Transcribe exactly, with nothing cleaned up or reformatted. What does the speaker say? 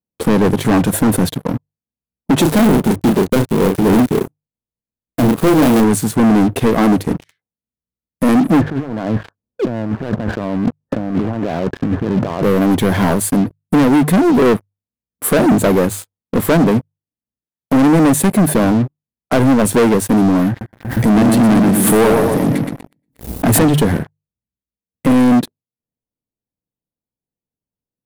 played at the Toronto Film Festival, which is kind of like people's festival to go into. And the programmer was this woman named Kay Armitage. And you know, she was really nice, and she liked my film, and we hung out, and she had a daughter, and I went to her house, and, you know, we kind of were friends, I guess, or friendly. And when I made my second film, I don't know Las Vegas anymore, in nineteen ninety-four, I think, I sent it to her. And